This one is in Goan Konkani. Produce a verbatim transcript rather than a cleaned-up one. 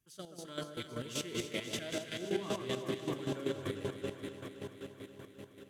संवसारात एकोणीसशे एक्क्याऐंशी पूर्व अभियांत्रिकी मंडळ